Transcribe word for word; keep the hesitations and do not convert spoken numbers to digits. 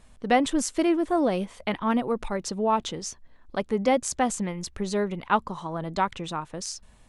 The bench was fitted with a lathe, and on it were parts of watches, like the dead specimens preserved in alcohol in a doctor's office.